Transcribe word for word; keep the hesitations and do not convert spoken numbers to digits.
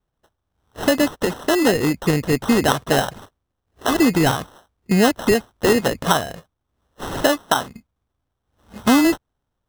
So this December is the good after us. What is that? Not just over color. So fun.